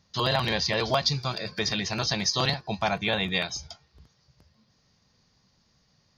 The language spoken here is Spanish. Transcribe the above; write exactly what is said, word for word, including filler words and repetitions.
Egresó de la Universidad de Washington especializándose en Historia Comparativa de Ideas.